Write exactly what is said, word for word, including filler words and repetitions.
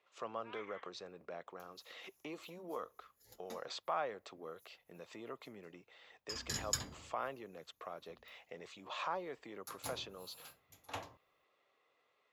from underrepresented backgrounds. If you work or aspire to work in the theater community, this can help you find your next project. And if you hire theater professionals,